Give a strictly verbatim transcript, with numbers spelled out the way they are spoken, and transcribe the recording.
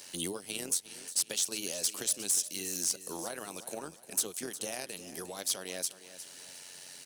in your hands, especially as Christmas is right around the corner. And so if you're a dad and your wife's already asked,